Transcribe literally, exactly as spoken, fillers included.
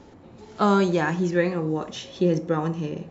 uh ya he's wearing a watch he has brown hair